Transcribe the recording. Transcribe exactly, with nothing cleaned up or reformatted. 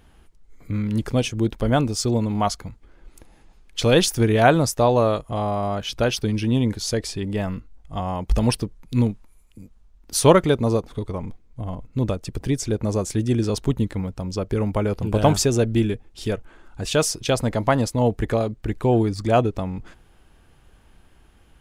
не к ночи будет упомянуто с Илоном Маском. Человечество реально стало а, считать, что engineering is sexy again. А, потому что, ну, сорок лет назад, сколько там, а, ну да, типа тридцать лет назад следили за спутником и там за первым полетом. Да. Потом все забили хер. А сейчас частная компания снова прикла- приковывает взгляды там